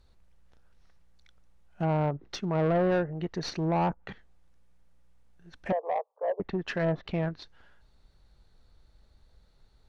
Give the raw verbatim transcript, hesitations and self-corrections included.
uh, to my layer and get this lock, this padlock, grab it to the trash cans.